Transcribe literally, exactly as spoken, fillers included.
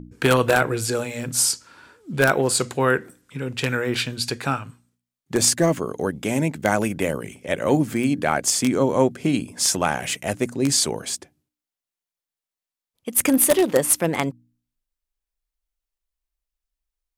build that resilience that will support, you know, generations to come. Discover Organic Valley Dairy at ov.coop slash ethically sourced. It's Consider This from N.